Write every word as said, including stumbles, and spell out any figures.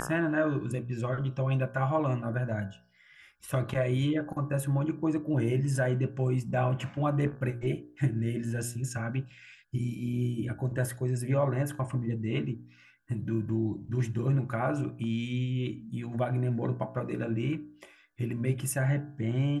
cena, né? Os episódios, então ainda tá rolando, na verdade. Só que aí acontece um monte de coisa com eles, aí depois dá um, tipo uma deprê neles, assim, sabe? E, e acontece coisas violentas com a família dele, do, do- dos dois, no caso, e, e o Wagner Moura, o papel dele ali, ele meio que se arrepende.